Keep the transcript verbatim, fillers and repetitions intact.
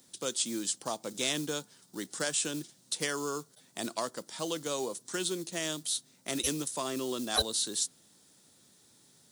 But used propaganda, repression, terror, an archipelago of prison camps, and in the final analysis,